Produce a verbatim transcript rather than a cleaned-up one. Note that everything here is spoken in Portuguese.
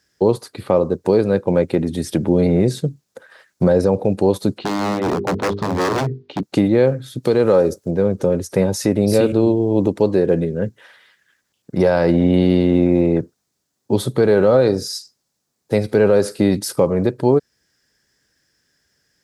composto que fala depois, né, como é que eles distribuem isso, mas é um composto que é um composto dele que cria super-heróis, entendeu? Então eles têm a seringa Sim. do, do poder ali, né? E aí os super-heróis tem super-heróis que descobrem depois,